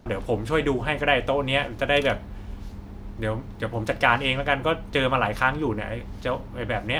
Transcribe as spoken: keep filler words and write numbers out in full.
เดี๋ยวผมช่วยดูให้ก็ได้โต๊ะเนี้ยจะได้แบบเดี๋ยวเดี๋ยวผมจัดการเองแล้วกันก็เจอมาหลายครั้งอยู่เนี่ยเจ้าไอ้แบบเนี้ย